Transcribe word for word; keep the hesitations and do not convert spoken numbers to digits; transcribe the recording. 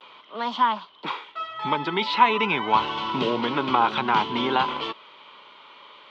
ไม่ใช่มันจะไม่ใช่ได้ไงวะโมเมนต์มันมาขนาดนี้ละ